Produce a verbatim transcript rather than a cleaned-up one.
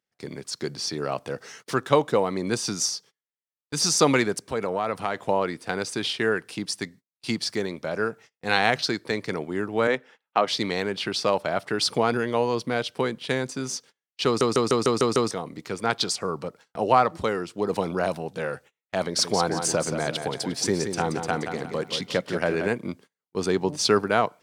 and it's good to see her out there. For Coco, I mean, this is this is somebody that's played a lot of high quality tennis this year. It keeps the keeps getting better, and I actually think in a weird way how she managed herself after squandering all those match point chances shows those those those those those, those come because not just her, but a lot of players would have unraveled there having squandered seven, seven match, match points. points. We've, We've seen, seen it time and time, time again, again, but she kept her head in it and was able to serve it out.